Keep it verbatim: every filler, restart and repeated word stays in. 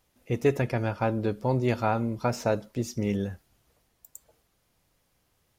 Était un camarade de Pandit Ram Prasad Bismil.